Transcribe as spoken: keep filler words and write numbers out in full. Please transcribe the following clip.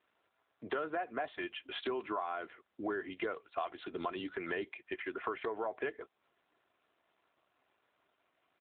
does that message still drive where he goes? Obviously, the money you can make if you're the first overall pick,